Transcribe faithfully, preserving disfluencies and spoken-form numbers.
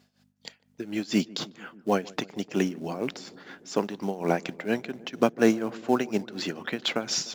The music, while technically waltz, sounded more like a drunken tuba player falling into the orchestra's